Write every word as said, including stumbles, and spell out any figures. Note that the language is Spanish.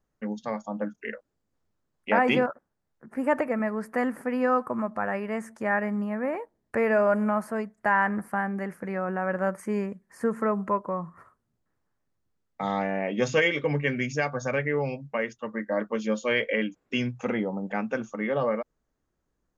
Me gusta bastante el frío. ¿Y a Ay, yo, ti? fíjate que me gusta el frío como para ir a esquiar en nieve, pero no soy tan fan del frío. La verdad sí, sufro un poco. Ah, yo soy como quien dice, a pesar de que vivo en un país tropical, pues yo soy el team frío. Me encanta el frío, la verdad.